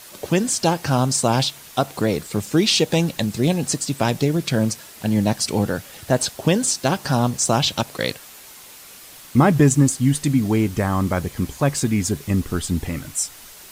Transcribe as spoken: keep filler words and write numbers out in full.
Quince.com slash upgrade for free shipping and three sixty-five day returns on your next order. That's quince.com slash upgrade. My business used to be weighed down by the complexities of in-person payments.